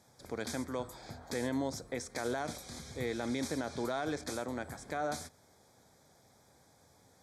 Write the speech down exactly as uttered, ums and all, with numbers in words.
Por ejemplo, tenemos escalar el ambiente natural, escalar una cascada.